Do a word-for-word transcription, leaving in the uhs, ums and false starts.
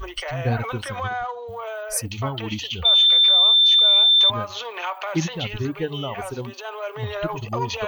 امریکایە من پێم وایە سینما وەریشە تەوازن هەپارسەنجی هەزبێنی ئازەربایجان و ئەرمێنیا ئەو